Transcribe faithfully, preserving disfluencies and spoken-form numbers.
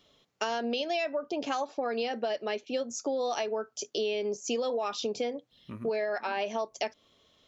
Uh, mainly I've worked in California, but my field school, I worked in Selah, Washington, mm-hmm. where I helped ex-